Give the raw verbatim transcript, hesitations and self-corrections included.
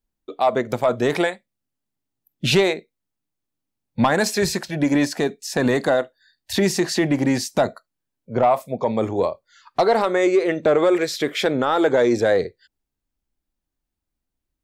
आप एक दफा देख लें, ये माइनस थ्री सिक्सटी डिग्रीज के से लेकर थ्री सिक्सटी डिग्रीज तक ग्राफ मुकम्मल हुआ। अगर हमें ये इंटरवल रिस्ट्रिक्शन ना लगाई जाए